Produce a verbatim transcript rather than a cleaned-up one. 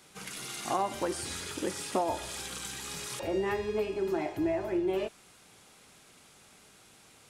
Oh, questo, questo è una linea di me, me,